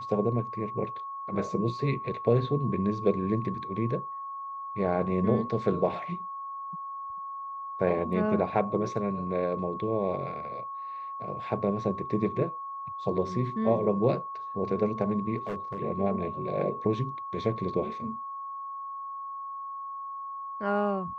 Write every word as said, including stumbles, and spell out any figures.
مستخدمة كتير برضه. بس بصي البايثون بالنسبة للي انت بتقوليه ده يعني مم. نقطة في البحر. فيعني انت لو اه. حابة مثلا موضوع، او حابة مثلا تبتدي في ده، خلصيه في مم. اقرب وقت وتقدري تعملي بيه اكتر انواع من البروجكت بشكل تحفة. اه.